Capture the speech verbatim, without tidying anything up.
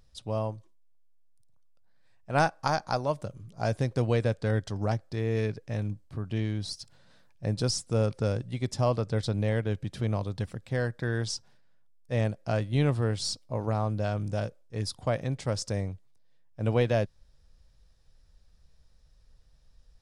as well. And I, I, I love them. I think the way that they're directed and produced, and just the, the you could tell that there's a narrative between all the different characters and a universe around them that is quite interesting. And the way that